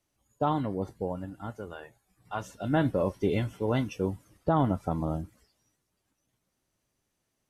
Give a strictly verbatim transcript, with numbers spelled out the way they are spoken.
Downer was born in Adelaide, as a member of the influential Downer family.